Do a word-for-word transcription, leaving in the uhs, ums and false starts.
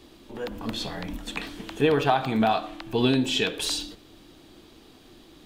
I'm sorry. Today we're talking about balloon ships.